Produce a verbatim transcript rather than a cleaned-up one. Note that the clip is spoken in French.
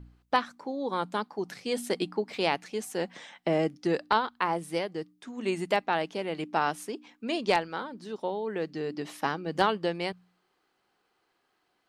parcours en tant qu'autrice et co-créatrice euh, de A à Z, de toutes les étapes par lesquelles elle est passée, mais également du rôle de, de femme dans le domaine